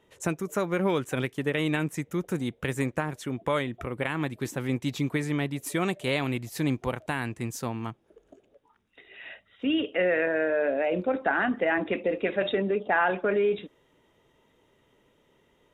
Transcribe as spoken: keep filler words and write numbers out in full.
Santuzza Oberholzer, le chiederei innanzitutto di presentarci un po' il programma di questa venticinquesima edizione, che è un'edizione importante, insomma. Sì, eh, è importante anche perché facendo i calcoli